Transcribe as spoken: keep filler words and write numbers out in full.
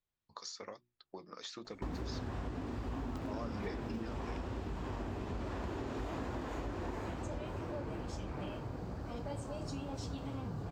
مكسرات والأشطوطة اللوتس. اه جامدين أوي. 안전을 크고 내리실 때 밟아짐에 주의하시기 바랍니다.